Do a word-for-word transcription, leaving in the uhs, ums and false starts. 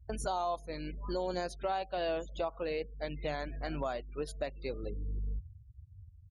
Pens are often known as tricolor, chocolate, and tan and white, respectively.